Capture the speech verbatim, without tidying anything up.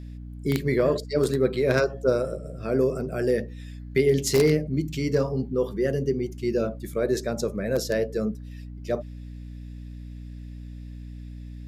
Ich mich auch. Servus, lieber Gerhard. Äh, hallo an alle B L C-Mitglieder und noch werdende Mitglieder. Die Freude ist ganz auf meiner Seite und ich glaube,